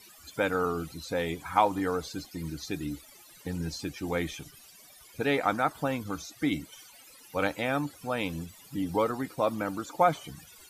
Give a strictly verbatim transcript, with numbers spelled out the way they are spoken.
it's better to say how they are assisting the city in this situation. Today, I'm not playing her speech, but I am playing the Rotary Club members' questions.